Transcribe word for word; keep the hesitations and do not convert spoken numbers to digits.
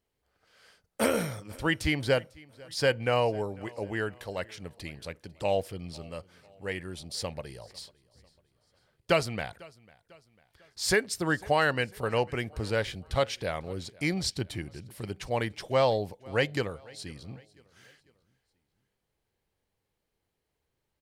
The three teams that said no were a weird collection of teams, like the Dolphins and the Raiders and somebody else. Doesn't matter. Since the requirement for an opening possession touchdown was instituted for the twenty twelve regular season,